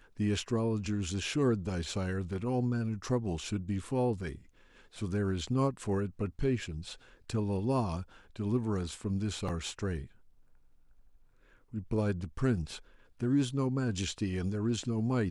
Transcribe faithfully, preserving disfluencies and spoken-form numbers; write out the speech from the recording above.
The astrologers assured thy sire that all manner trouble should befall thee. So there is naught for it but patience, till Allah deliver us from this our strait. Replied the prince, There is no majesty and there is no might